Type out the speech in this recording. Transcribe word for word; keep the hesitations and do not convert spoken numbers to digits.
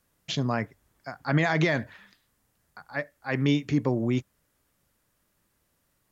like, I mean, again, I, I meet people weekly